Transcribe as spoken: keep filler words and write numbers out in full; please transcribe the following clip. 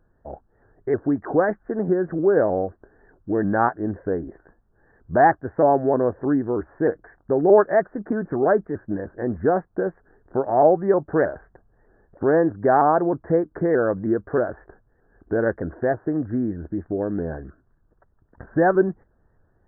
If we question his will, we're not in faith. Back to Psalm one oh three, verse six. The Lord executes righteousness and justice for all the oppressed. Friends, God will take care of the oppressed that are confessing Jesus before men. Seven,